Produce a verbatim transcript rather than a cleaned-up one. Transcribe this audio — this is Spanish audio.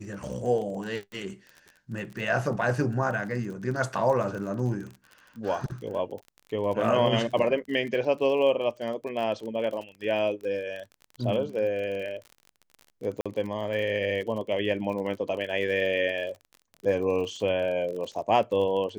Y dices, joder, me pedazo, parece un mar aquello. Tiene hasta olas el Danubio. Buah, qué guapo. Qué guapo. Claro. No, aparte, me interesa todo lo relacionado con la Segunda Guerra Mundial, de, ¿sabes? Mm. De, de todo el tema de... Bueno, que había el monumento también ahí de, de los, eh, los zapatos.